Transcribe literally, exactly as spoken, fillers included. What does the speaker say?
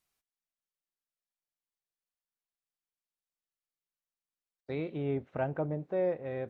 Sí, y francamente, eh,